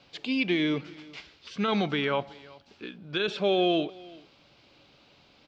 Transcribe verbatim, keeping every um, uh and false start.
Ski-Doo snowmobile, this whole